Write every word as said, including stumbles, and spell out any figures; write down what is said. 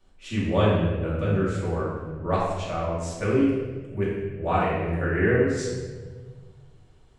She won in the thunderstorm Rothschild's filly with wine in her ears.